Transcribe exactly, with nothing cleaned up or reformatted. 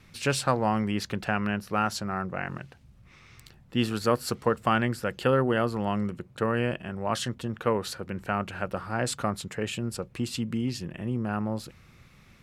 just how long these contaminants last in our environment. These results support findings that killer whales along the Victoria and Washington coast have been found to have the highest concentrations of P C Bs in any mammals